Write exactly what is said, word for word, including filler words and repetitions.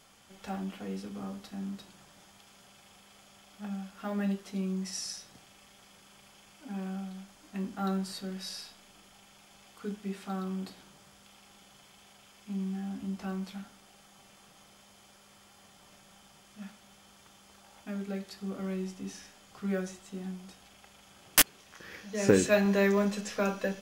Tantra is about, and uh, how many things uh, and answers could be found in uh, in Tantra. Yeah, I would like to raise this curiosity, and yes, so and I wanted to add that